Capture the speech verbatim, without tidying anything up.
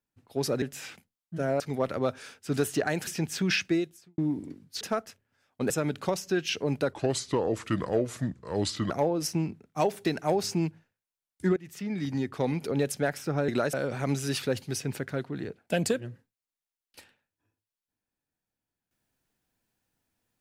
großartig da Wort, aber so, dass die Eintracht zu spät zu, zu hat und es mit Kostic und da Costa auf den Außen, aus den Außen, auf den Außen über die Ziellinie kommt und jetzt merkst du halt, gleich äh, haben sie sich vielleicht ein bisschen verkalkuliert. Dein Tipp? Ja.